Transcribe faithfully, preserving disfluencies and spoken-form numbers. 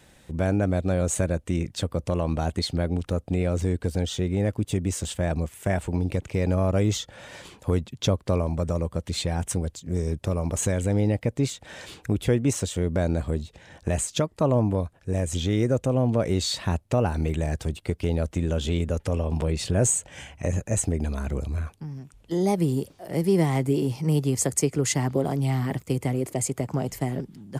benne, mert nagyon szereti csak a Talambát is megmutatni az ő közönségének, úgyhogy biztos fel, fel fog minket kérni arra is, hogy csak Talamba dalokat is játszunk, vagy Talamba szerzeményeket is. Úgyhogy biztos vagyok benne, hogy lesz csak Talamba, lesz Zséda Talamba, és hát talán még lehet, hogy Kökény Attila Zséda Talamba is lesz. E- ezt még nem árulom el. Levi, Vivaldi négy évszak ciklusából a Nyár tételét veszitek majd fel